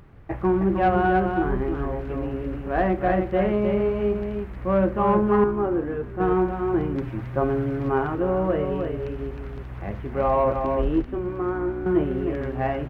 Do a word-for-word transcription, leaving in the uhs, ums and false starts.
Come Java like I say, for it's all my mother to come, and she's coming miles away. Has she brought me some money, or has